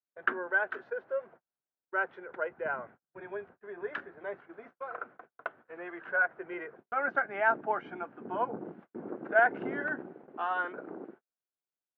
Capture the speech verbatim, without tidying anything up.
and through a ratchet system, ratcheting it right down. When you went to release, there's a nice release button, and they retract immediately. So I'm going to start in the aft portion of the boat. Back here on